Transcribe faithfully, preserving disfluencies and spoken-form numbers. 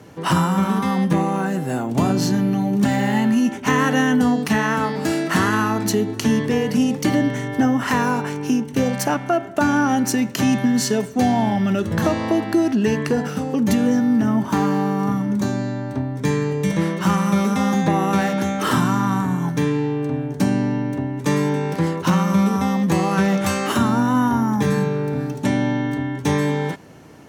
Ah, boy, there was an old man, he had an old cow. How to keep it, he didn't know how. He built up a barn to keep himself warm, and a cup of good liquor will do him no harm. Harm, boy, harm. Harm, boy, harm.